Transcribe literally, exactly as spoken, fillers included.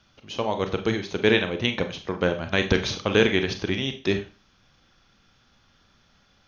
mis omakorda põhjustab erinevaid hingamisprobleeme, näiteks allergilist riniiti,